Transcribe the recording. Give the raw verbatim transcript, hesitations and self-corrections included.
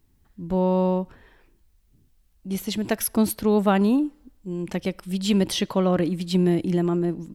bo jesteśmy tak skonstruowani, tak jak widzimy trzy kolory i widzimy, ile mamy